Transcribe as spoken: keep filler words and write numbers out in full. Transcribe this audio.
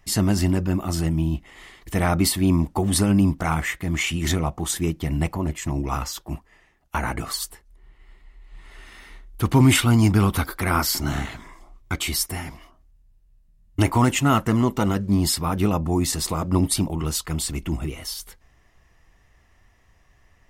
Jsem mezi nebem a zemí, která by svým kouzelným práškem šířila po světě nekonečnou lásku a radost. To pomyšlení bylo tak krásné a čisté. Nekonečná temnota nad ní sváděla boj se slábnoucím odleskem svitu hvězd.